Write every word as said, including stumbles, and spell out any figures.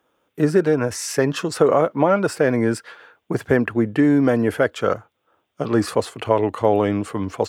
Is it an essential? So uh, my understanding is with P E M T we do manufacture at least phosphatidylcholine from